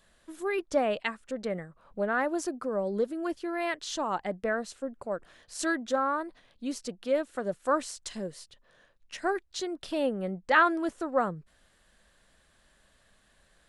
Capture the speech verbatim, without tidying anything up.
Every day after dinner, when I was a girl living with your Aunt Shaw at Beresford Court, Sir John used to give for the first toast, Church and King, and down with the rum.